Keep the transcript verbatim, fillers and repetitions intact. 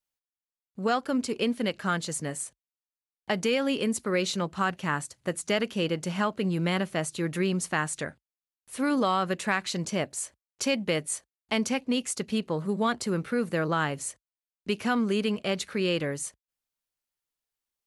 Welcome to Infinite Consciousness, a daily inspirational podcast that's dedicated to helping you manifest your dreams faster through law of attraction tips, tidbits, and techniques to people who want to improve their lives, become leading-edge creators.